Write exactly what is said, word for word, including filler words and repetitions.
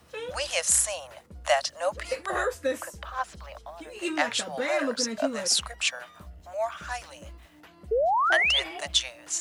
We have seen that no people could possibly honor the actual letters of the Scripture more highly than did the Jews.